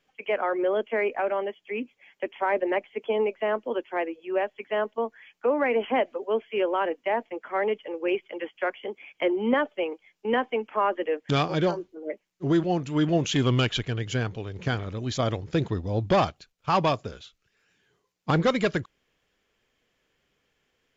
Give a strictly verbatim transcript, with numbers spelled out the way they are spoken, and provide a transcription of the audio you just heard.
to get our military out on the streets, to try the Mexican example, to try the U S example, go right ahead, but we'll see a lot of death and carnage and waste and destruction, and nothing, nothing positive. No, I don't. We won't. We won't see the Mexican example in Canada. At least I don't think we will. But how about this? I'm going to get the